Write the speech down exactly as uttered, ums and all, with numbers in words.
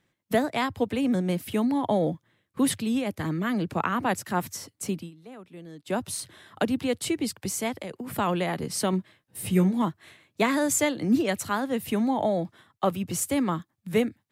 Hvad er problemet med fjumreår? Husk lige, at der er mangel på arbejdskraft til de lavtlønnede jobs, og de bliver typisk besat af ufaglærte som fjumre. Jeg havde selv niogtredive fjumreår, og vi bestemmer, hvem